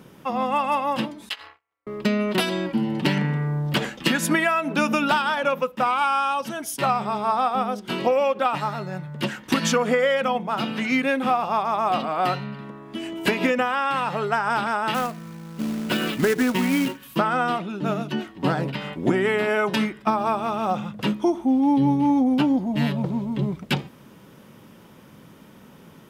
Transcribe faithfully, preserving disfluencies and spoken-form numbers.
Kiss me under the light of a thousand stars. Oh, darling, put your head on my beating heart. Thinking out loud, maybe we found love right where we are. Ooh.